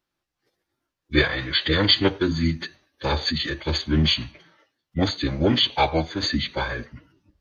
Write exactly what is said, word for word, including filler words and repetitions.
Wer eine Sternschnuppe sieht, darf sich etwas wünschen, muss den Wunsch aber für sich behalten.